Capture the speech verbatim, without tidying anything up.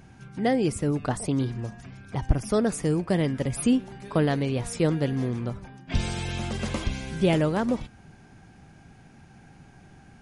Nadie se educa a sí mismo. Las personas se educan entre sí con la mediación del mundo. Dialogamos